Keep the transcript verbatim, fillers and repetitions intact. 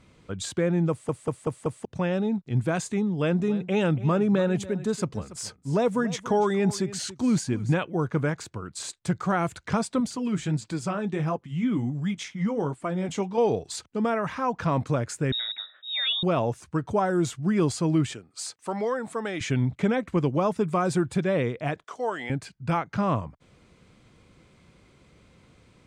spanning the f- f- f- f- planning, investing, lending, and money management disciplines. Leverage Corient's exclusive network of experts to craft custom solutions designed to help you reach your financial goals, no matter how complex they are. Wealth requires real solutions. For more information, connect with a wealth advisor today at corient dot com.